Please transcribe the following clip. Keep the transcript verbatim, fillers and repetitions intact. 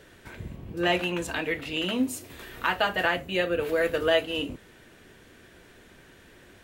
leggings under jeans. I thought that I'd be able to wear the legging